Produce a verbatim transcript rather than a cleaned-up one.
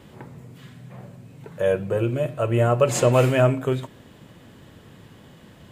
air bell में अब यहाँ पर समर में हम कुछ